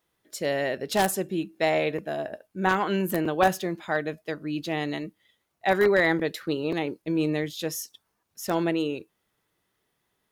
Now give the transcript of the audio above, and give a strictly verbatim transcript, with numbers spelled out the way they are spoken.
to the Chesapeake Bay, to the mountains in the western part of the region, and everywhere in between. I, I mean, there's just so many